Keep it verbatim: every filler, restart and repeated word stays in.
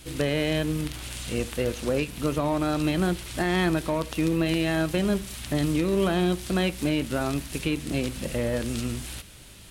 Then, if this wait goes on a minute and I caught you may have in it, then you'll have to make me drunk to keep me dead.